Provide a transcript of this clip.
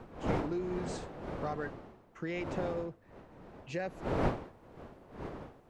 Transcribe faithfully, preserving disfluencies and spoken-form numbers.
Jay Luz, Robert Prieto, Jeff